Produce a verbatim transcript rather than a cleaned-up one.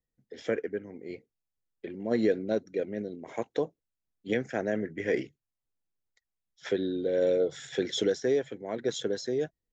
الفرق بينهم ايه؟ الميه الناتجه من المحطه ينفع نعمل بيها ايه؟ في ال- في الثلاثيه، في المعالجه الثلاثيه